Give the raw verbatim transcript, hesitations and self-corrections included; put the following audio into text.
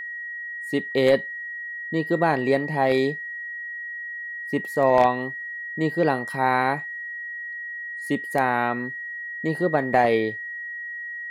สิบเอ็ดนี่คือบ้านเรือนไทยสิบสองนี่คือหลังคาสิบสามนี่คือบันได